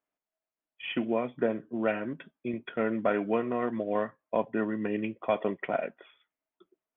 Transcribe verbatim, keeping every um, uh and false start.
She was then rammed in turn by one or more of the remaining cotton-clads.